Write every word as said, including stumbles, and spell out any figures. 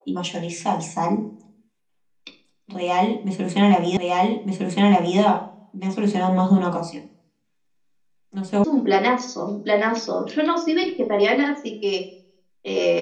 y mayonesa y sal, real, me soluciona la vida, real, me soluciona la vida, me ha solucionado en más de una ocasión. No sé. Es un planazo, un planazo. Yo no soy vegetariana, así que eh,